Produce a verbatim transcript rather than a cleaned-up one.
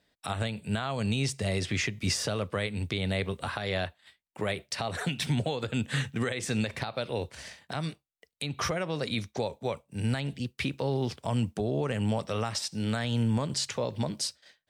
I think now in these days, we should be celebrating being able to hire great talent more than raising the capital. Um, incredible that you've got, what, ninety people on board in what, the last nine months, twelve months?